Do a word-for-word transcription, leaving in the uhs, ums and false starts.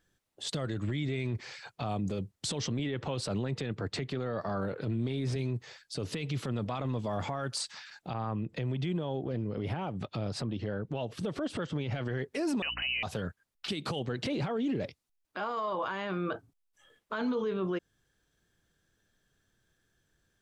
started reading. Um, the social media posts on LinkedIn in particular are amazing. So thank you from the bottom of our hearts. Um, and we do know when we have uh, somebody here. Well, the first person we have here is my author, Kate Colbert. Kate, how are you today? Oh, I am unbelievably